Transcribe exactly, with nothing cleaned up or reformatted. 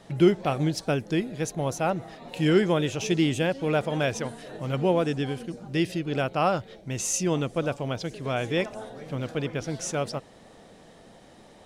Deux par municipalité responsables qui, eux, vont aller chercher des gens pour la formation. On a beau avoir des défibrillateurs, mais si on n'a pas de la formation qui va avec, puis on n'a pas des personnes qui savent ça.